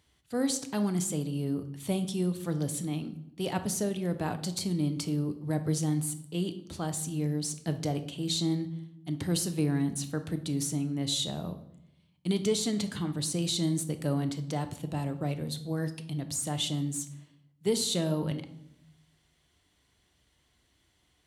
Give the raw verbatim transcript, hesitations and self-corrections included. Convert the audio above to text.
First, I want to say to you, thank you for listening. The episode you're about to tune into represents eight plus years of dedication and perseverance for producing this show. In addition to conversations that go into depth about a writer's work and obsessions, this show and